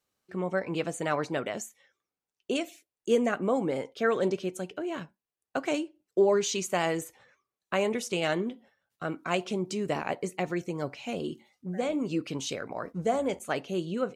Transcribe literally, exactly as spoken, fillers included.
come over and give us an hour's notice. If in that moment, Carol indicates like, oh yeah, okay. Or she says, I understand. Um, I can do that. Is everything okay? Then you can share more. Then it's like, hey, you have